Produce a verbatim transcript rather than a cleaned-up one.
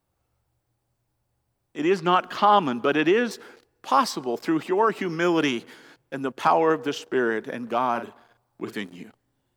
It is not common, but it is possible through your humility and the power of the Spirit and God within you.